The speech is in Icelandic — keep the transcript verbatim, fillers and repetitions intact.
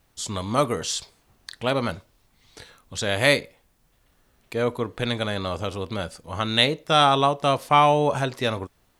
svona muggers, glæpamenn og segja, hei, gefa okkur penningana inn og það er svo út með og hann neita að láta fá held ég hann okkur